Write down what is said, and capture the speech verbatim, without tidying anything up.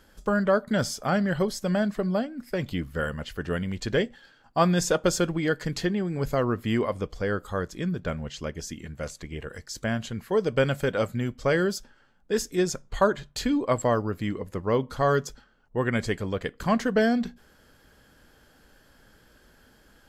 Burn Darkness. I'm your host, the Man from Lang. Thank you very much for joining me today. On this episode, we are continuing with our review of the player cards in the Dunwich Legacy Investigator expansion for the benefit of new players. This is part two of our review of the Rogue cards. We're going to take a look at Contraband,